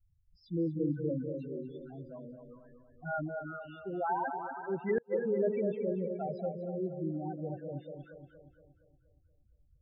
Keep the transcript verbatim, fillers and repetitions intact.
smoothly transition as always. Um, if you're looking at things, also do not rush.